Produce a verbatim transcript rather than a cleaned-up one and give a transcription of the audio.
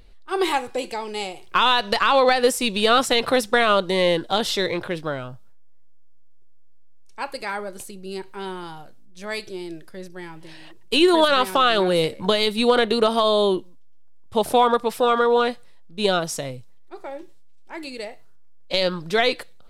I'm gonna have to think on that. I I would rather see Beyonce and Chris Brown than Usher and Chris Brown. I think I'd rather see Beyonce, uh, Drake and Chris Brown than either Chris one. Brown I'm fine with, but if you want to do the whole performer performer one, Beyonce. Okay, I give you that. And Drake,